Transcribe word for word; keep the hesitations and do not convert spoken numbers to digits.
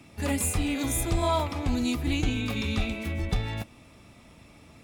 красивым словом не плени.